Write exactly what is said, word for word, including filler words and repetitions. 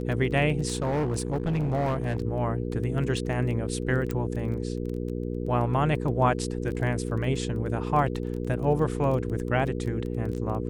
Every day his soul was opening more and more to the understanding of spiritual things, while Monica watched the transformation with a heart that overflowed with gratitude and love.